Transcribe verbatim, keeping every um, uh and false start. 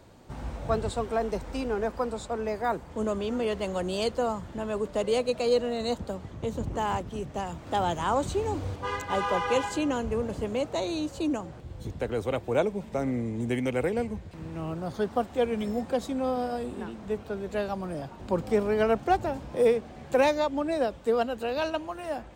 Cuando son clandestinos, no es cuando son legal. Uno mismo, yo tengo nietos, no me gustaría que cayeran en esto. Eso está aquí, está, está varado, chino. Hay cualquier chino donde uno se meta y chino. ¿Si está clausuradas por algo? ¿Están indebiendo la regla algo? No, no soy partidario de ningún casino de estos de tragamonedas. ¿Por qué regalar plata? Eh, traga moneda, te van a tragar las monedas.